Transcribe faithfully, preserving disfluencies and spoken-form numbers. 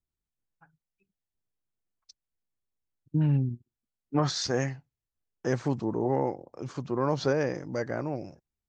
Mm, No sé, el futuro, el futuro no sé, bacano.